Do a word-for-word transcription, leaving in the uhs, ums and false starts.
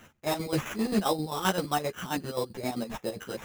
and we're seeing a lot of mitochondrial damage that occurs.